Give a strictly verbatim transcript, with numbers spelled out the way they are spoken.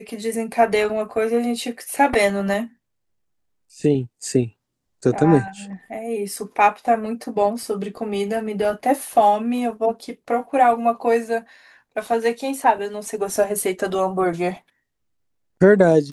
que desencadeia alguma coisa, a gente fica sabendo, né? Sim, sim, Ah, exatamente. é isso. O papo tá muito bom sobre comida, me deu até fome. Eu vou aqui procurar alguma coisa pra fazer. Quem sabe eu não sigo a sua receita do hambúrguer. Verdade.